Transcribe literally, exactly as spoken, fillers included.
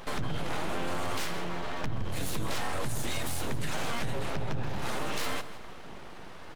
Cause you all seem so kind.